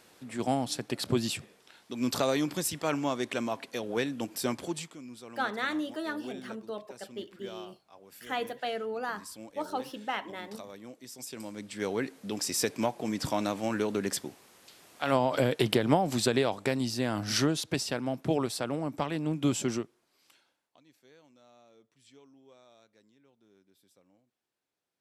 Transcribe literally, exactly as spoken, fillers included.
durant cette exposition. Donc nous travaillons principalement avec la marque Airwell. Donc c'est un produit que nous allons ก่อนหน้านี้ก็ยังเห็นทำตัวปกติดีใครจะไปรู้ล่ะว่าเขาคิดแบบนั้น Nous travaillons essentiellement avec du Airwell. Donc c'est cette marque qu'on mettra en avant lors de l'expo. Alors euh, également, vous allez organiser un jeu spécialement pour le salon. Parlez-nous de ce jeu. En effet, on a plusieurs lots à gagner lors de, de ce salon.